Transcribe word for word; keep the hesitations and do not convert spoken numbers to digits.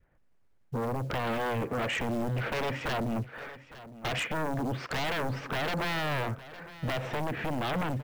O cara, eu achei muito diferenciado, mano. Acho que os caras, os caras da, da semifinal, mano,